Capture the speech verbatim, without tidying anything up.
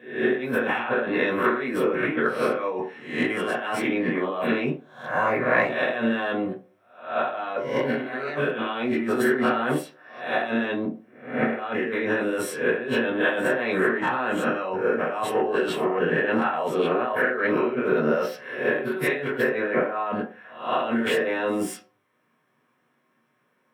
thing that happened in Greece a year ago. He was asking to love me. Oh, you're right. And then, uh, denying Jesus three times. And then, God gave him this vision and saying three times, no, the gospel is for the Gentiles as well. They're included in this. It's interesting that God understands